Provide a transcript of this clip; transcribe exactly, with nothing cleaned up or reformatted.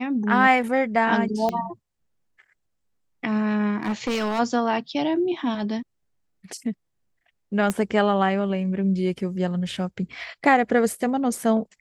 a bunda. Ah, é verdade. Agora, a, a feiosa lá que era mirrada. Nossa, aquela lá eu lembro um dia que eu vi ela no shopping. Cara, pra você ter uma noção,